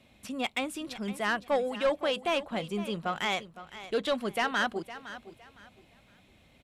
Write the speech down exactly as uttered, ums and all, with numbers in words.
青年安心成家购屋优惠贷款精进方案，由政府加码补。